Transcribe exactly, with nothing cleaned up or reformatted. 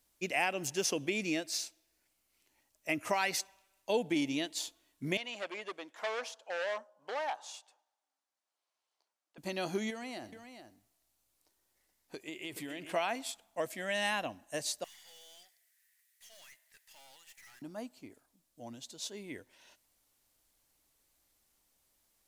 Adam's disobedience and Christ's obedience, many have either been cursed or blessed, depending on who you're in. You're in. If you're in Christ or if you're in Adam. That's the whole point that Paul is trying to make here, want us to see here.